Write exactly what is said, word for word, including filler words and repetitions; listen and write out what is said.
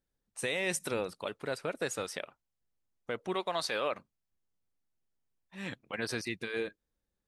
Cestros, ¿cuál pura suerte, socio? Fue puro conocedor. Bueno, socito.